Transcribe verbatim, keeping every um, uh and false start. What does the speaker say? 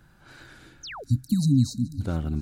있다라는